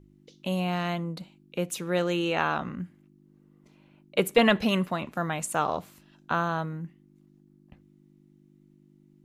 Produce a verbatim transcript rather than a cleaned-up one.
And it's really, um, it's been a pain point for myself. Um,